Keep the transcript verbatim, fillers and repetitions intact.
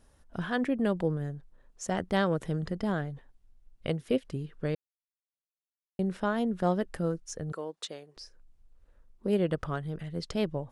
A hundred noblemen sat down with him to dine, and fifty brave in fine velvet coats and gold chains waited upon him at his table.